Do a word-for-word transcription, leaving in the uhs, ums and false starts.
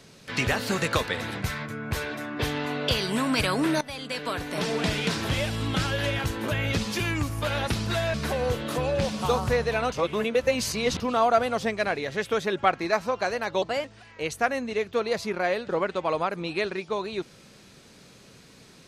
Partidazo de COPE. El número uno del deporte. doce de la noche, y si es una hora menos en Canarias. Esto es el partidazo, cadena COPE. Están en directo Elías Israel, Roberto Palomar, Miguel Rico, Guillo.